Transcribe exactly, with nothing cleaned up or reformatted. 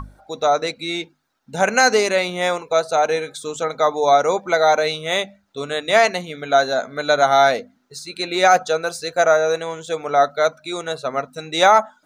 बता दें कि धरना दे रही हैं, उनका शारीरिक शोषण का वो आरोप लगा रही हैं, तो उन्हें न्याय नहीं मिला जा मिल रहा है। इसी के लिए आज चंद्रशेखर आजाद ने उनसे मुलाकात की, उन्हें समर्थन दिया